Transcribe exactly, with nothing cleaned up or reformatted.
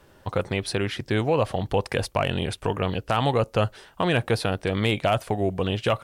népszerűsítő Vodafone Podcast Pioneers programja támogatta, aminek köszönhetően még átfogóbban és gyakran